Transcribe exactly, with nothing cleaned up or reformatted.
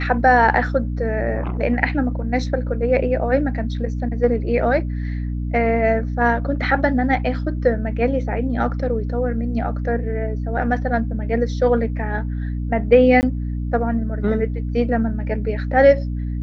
حابة اخد، لان احنا ما كناش في الكلية اي اي، ما كانش لسه نزل الاي اي، فكنت حابة ان انا اخد مجال يساعدني اكتر ويطور مني اكتر، سواء مثلا في مجال الشغل كماديا، طبعا المرتبات مم. بتزيد لما المجال بيختلف،